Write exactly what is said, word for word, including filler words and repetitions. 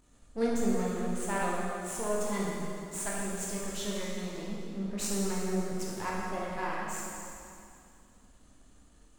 Linton lay on the saddle, still attentive, sucking the stick of sugar candy, and pursuing my movements with apathetic eyes.